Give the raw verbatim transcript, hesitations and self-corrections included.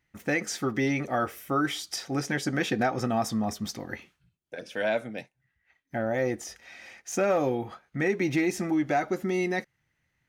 Thanks for being our first listener submission. That was an awesome, awesome story. Thanks for having me. All right. So maybe Jason will be back with me next.